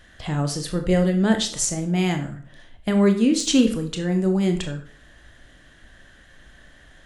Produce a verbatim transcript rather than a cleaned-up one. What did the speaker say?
Houses were built in much the same manner, and were used chiefly during the winter.